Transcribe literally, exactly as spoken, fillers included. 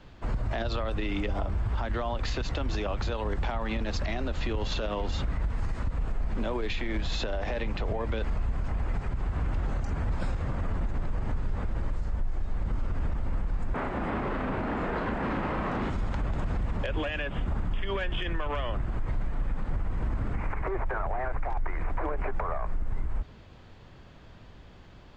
as are the uh, hydraulic systems, the auxiliary power units, and the fuel cells. No issues uh, heading to orbit. Atlantis, two-engine Marone. Houston, Atlantis copies, two-engine Marone.